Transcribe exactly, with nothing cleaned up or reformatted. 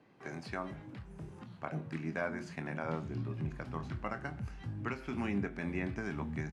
atención para utilidades generadas del dos mil catorce para acá, pero esto es muy independiente de lo que